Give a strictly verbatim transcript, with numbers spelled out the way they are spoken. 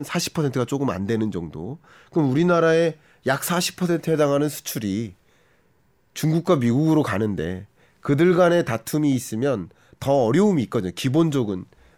사십 퍼센트가 조금 안 되는 정도. 그럼 우리나라의 약 사십 퍼센트에 해당하는 수출이 중국과 미국으로 가는데 그들 간의 다툼이 있으면 더 어려움이 있거든요. 기본적인